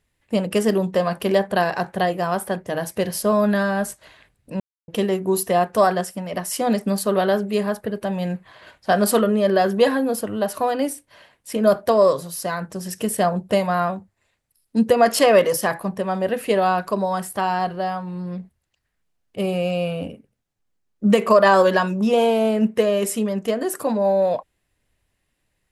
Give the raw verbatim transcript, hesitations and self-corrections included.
Tiene que ser un tema que le atra- atraiga bastante a las personas, que les guste a todas las generaciones, no solo a las viejas, pero también, o sea, no solo ni a las viejas, no solo a las jóvenes, sino a todos, o sea, entonces que sea un tema, un tema chévere, o sea, con tema me refiero a cómo va a estar am, eh, decorado el ambiente, si me entiendes, como